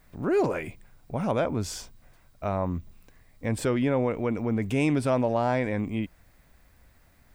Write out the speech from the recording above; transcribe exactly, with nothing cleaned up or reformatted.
Really? Wow, that was... Um, and so, you know, when, when when the game is on the line and you,